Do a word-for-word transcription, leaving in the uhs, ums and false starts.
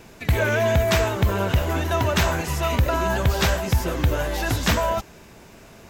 Girl, you know I love you so much. You know I love you so much.